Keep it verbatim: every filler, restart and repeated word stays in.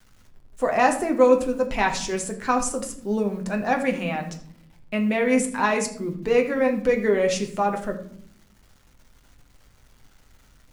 For as they rode through the pastures, the cowslips bloomed on every hand, and Mary's eyes grew bigger and bigger as she thought of her